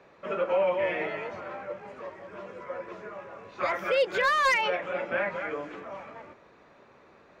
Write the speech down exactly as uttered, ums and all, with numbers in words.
To the ball game. Let's see Joy.